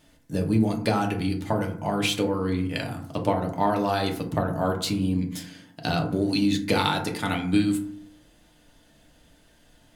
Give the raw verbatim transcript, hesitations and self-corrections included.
that we want God to be a part of our story, uh, a part of our life, a part of our team. Uh, we'll use God to kind of move